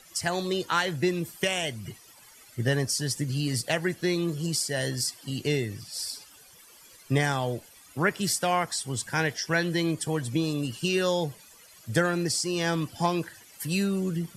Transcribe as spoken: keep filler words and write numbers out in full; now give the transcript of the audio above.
Tell me I've been fed. He then insisted he is everything he says he is. Now, Ricky Starks was kind of trending towards being the heel during the C M Punk feud.